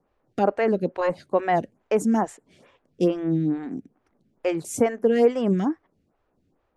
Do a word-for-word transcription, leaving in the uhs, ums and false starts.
parte de lo que puedes comer. Es más, en el centro de Lima